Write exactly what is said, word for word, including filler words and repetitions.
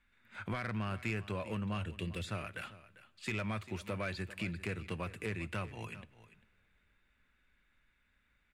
Varmaa tietoa on mahdotonta saada, sillä matkustavaisetkin kertovat eri tavoin.